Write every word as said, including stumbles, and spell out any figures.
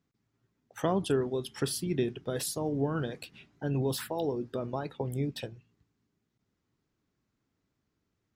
Crowther was preceded by Saul Wernick and was followed by Michael Newton.